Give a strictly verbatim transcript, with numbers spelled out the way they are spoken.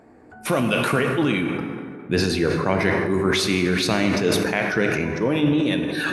From the Crit Loop, this is your project overseer scientist, Patrick, and joining me in